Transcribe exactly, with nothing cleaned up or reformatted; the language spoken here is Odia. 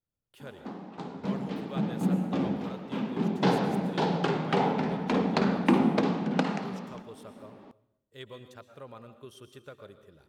କ୍ଷରେ ବଢ଼ୁଥିବା ଦେଶାନ୍ତର ଭାରତୀୟ ଗୋଷ୍ଠୀ ଶାସ୍ତ୍ରୀୟ ପୃଷ୍ଠପୋଷକ ଏବଂ ଛାତ୍ରମାନଙ୍କୁ ସୂଚିତ କରିଥିଲା।